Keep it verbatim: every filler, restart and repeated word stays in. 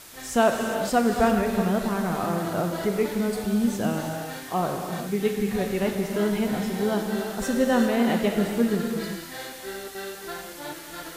så, så vil børn jo ikke få madpakker, og, og det vil ikke få noget at spise, og, og vil ikke blive kørt de rigtige steder hen, og så videre. Og så det der med, at jeg kan selvfølgelig